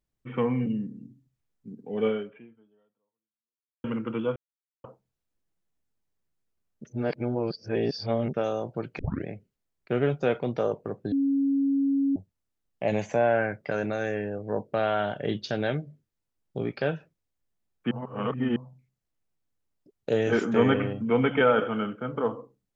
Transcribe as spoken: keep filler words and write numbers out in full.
Son horas, sí, de llegar a trabajar, pero ya. No, no me gusta eso contado porque creo que no te había contado, pero pues, en esta cadena de ropa H and M, ubicas, Sí, y, ¿dónde, este, dónde queda eso? ¿En el centro?